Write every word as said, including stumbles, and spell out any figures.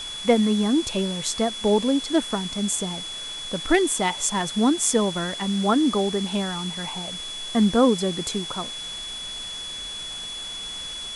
Then the young tailor stepped boldly to the front and said, "The princess has one silver and one golden hair on her head, and those are the two colors."